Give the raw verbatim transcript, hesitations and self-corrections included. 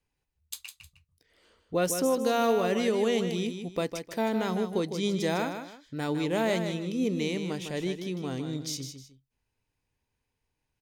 Wasoga walio wengi hupatikana huko Jinja na wilaya nyingine mashariki mwa nchi.